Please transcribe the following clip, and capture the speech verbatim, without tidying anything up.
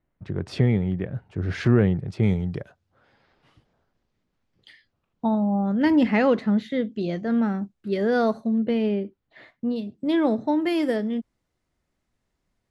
这个轻盈一点，就是湿润一点，轻盈一点。哦，那你还有尝试别的吗？别的烘焙，你那种烘焙的那